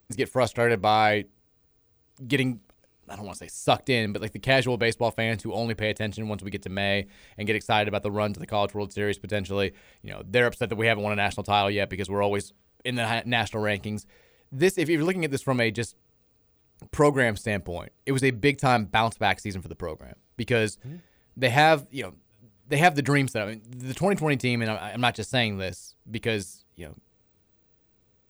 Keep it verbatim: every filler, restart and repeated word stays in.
get frustrated by getting, I don't want to say sucked in, but like the casual baseball fans who only pay attention once we get to May and get excited about the run to the College World Series potentially. You know, they're upset that we haven't won a national title yet because we're always in the national rankings. This, if you're looking at this from a just program standpoint, it was a big time bounce back season for the program because mm-hmm. they have, you know, they have the dream set. I mean, the twenty twenty team, and I'm not just saying this because, you know,